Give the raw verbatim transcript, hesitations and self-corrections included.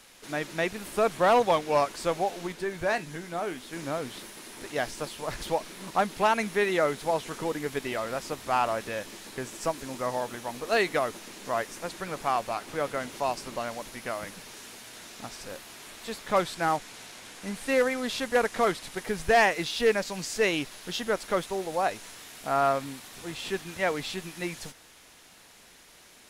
Maybe, maybe the third rail won't work, so what will we do then? Who knows? Who knows? But yes, that's what, that's what... I'm planning videos whilst recording a video. That's a bad idea, because something will go horribly wrong. But there you go. Right, let's bring the power back. We are going faster than I want to be going. That's it. Just coast now. In theory, we should be able to coast, because there is Sheerness on sea. We should be able to coast all the way. Um, we shouldn't... Yeah, we shouldn't need to...